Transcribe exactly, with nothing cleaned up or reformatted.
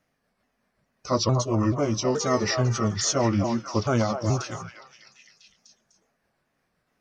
他曾作为外交家的身份效力于葡萄牙宫廷。